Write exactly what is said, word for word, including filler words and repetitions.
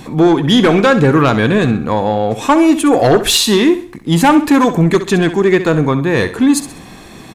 뭐 미 명단대로라면은 어, 황의조 없이 이 상태로 공격진을 꾸리겠다는 건데 클리스